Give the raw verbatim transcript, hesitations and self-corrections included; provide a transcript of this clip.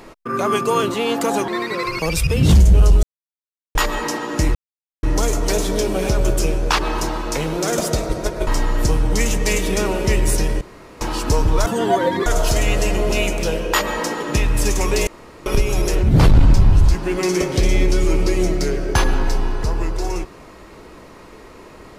I've been going jeans cause of all the spaceship. White mansion in my habitat. Ain't like a stick. Fuck a rich bitch, have a rich set. Smoke like cool right now. Tree need a weed plant. Didn't take a lean, lean that. Sleeping on the jeans is a lean that.